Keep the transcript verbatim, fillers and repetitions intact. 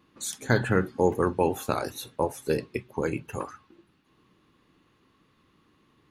Scattered over both sides of the equator.